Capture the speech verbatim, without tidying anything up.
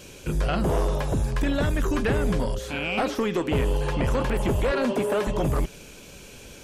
¿Verdad? Te la mejoramos. ¿Eh? Has oído bien. Mejor precio garantizado y compromiso.